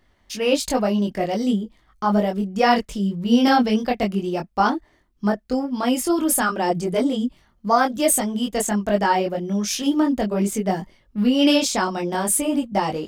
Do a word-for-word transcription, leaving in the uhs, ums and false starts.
ಶ್ರೇಷ್ಠ ವೈಣಿಕರಲ್ಲಿ ಅವರ ವಿದ್ಯಾರ್ಥಿ ವೀಣಾ ವೆಂಕಟಗಿರಿಯಪ್ಪ ಮತ್ತು ಮೈಸೂರು ಸಾಮ್ರಾಜ್ಯದಲ್ಲಿ ವಾದ್ಯ ಸಂಗೀತ ಸಂಪ್ರದಾಯವನ್ನು ಶ್ರೀಮಂತಗೊಳಿಸಿದ ವೀಣೆ ಶಾಮಣ್ಣ ಸೇರಿದ್ದಾರೆ.